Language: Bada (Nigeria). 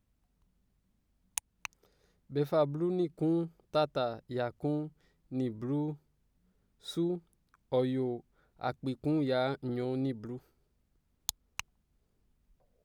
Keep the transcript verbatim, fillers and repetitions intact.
Befa blu ni kuu tata yakuu ni blu su oyo akpi kuu ya nyo ni blu.